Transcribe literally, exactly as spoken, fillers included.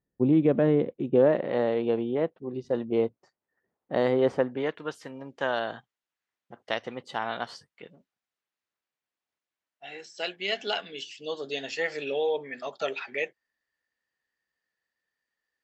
وليه إيجابي إيجا آآ إيجابيات وليه سلبيات. آآ هي سلبياته بس إن أنت ما بتعتمدش على نَفْسك كده. هي السلبيات لأ، مش في النقطة دي، أنا شايف اللي هو من أكتر الحاجات